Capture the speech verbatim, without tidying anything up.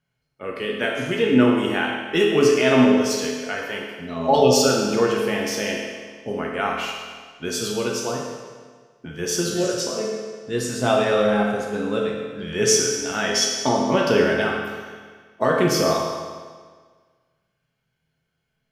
Okay, that we didn't know we had. It was animalistic, I think. No. All of a sudden, Georgia fans saying, oh my gosh, this is what it's like? This is what it's like? This is how the other half has been living. This is nice. Oh, I'm going to tell you right now, Arkansas